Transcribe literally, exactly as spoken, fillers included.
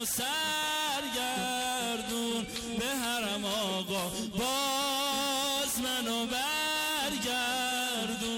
سرگردون به حرم آقا باز منو برگردون.